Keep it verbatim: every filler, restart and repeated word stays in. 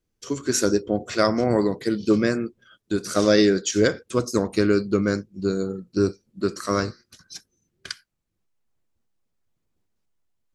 Je trouve que ça dépend clairement dans quel domaine de travail euh, tu es. Toi, tu es dans quel domaine de, de, de travail?